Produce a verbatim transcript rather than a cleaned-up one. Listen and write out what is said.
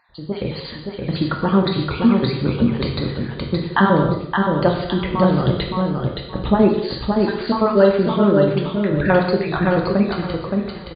This, as he proudly cloudly considered, is our, our dusky twilight, twilight, a place, place, far away from home, comparatively unacquainted, acquainted.